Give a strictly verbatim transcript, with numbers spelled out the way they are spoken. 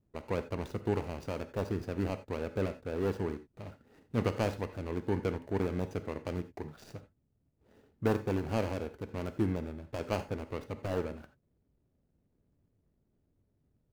koettamassa turhaan saada käsinsä vihattua ja pelättyä jesuittaa, jonka kasvot hän oli tuntenut kurjan metsätorpan ikkunassa. Bertelin harharetket noina kymmenenä tai kahtenatoista päivänä